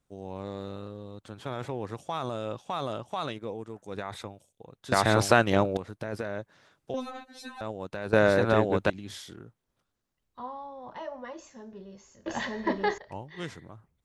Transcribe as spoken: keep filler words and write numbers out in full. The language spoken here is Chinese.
我准确来说，我是换了换了换了一个欧洲国家生活。之前三年我是待在波兰，现在我待在这个比利时。哦，哎，我蛮喜欢比利时的。哦，为什么？